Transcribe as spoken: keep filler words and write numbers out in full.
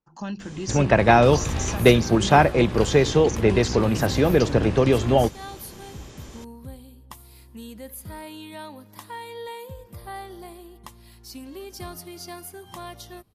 encargado de impulsar el proceso de descolonización de los territorios no autónomos.